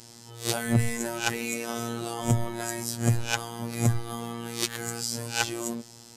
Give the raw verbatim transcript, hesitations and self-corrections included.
Learning to be alone, nights been long and lonely, cursing you.